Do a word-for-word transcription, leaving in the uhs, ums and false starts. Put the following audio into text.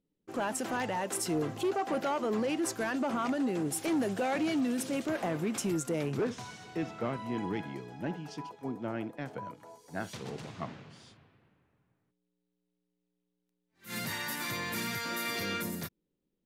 Classified ads too. Keep up with all the latest Grand Bahama news in the Guardian newspaper every Tuesday. This is Guardian Radio, ninety-six point nine F M, Nassau, Bahamas.